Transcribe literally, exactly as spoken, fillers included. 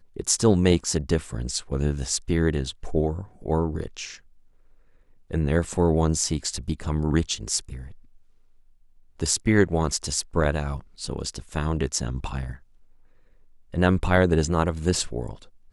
It still makes a difference whether the spirit is poor or rich, and therefore one seeks to become rich in spirit. The spirit wants to spread out so as to found its empire, an empire that is not of this world,